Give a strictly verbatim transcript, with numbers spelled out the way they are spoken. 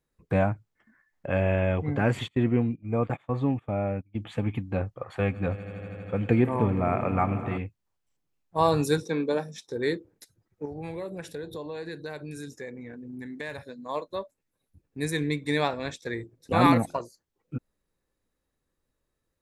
بتاع. آه وكنت مم. عايز تشتري بيهم اللي هو تحفظهم، فتجيب سبيكة دهب أو سايق دهب. فأنت جبت اه ولا ولا عملت إيه؟ اه نزلت امبارح اشتريت. وبمجرد ما اشتريت والله لقيت الدهب نزل تاني، يعني من امبارح للنهارده نزل مية جنيه بعد ما انا اشتريت، يا وانا عم عارف حظي.